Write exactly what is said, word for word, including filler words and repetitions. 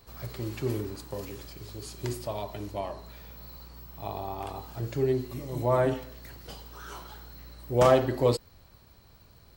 I can tune this project. It's this Insta and bar. Uh, I'm tuning. Why? Why? Because